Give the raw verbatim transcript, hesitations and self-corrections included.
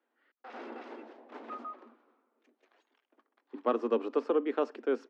Bardzo dobrze. To, co robi Husky, to jest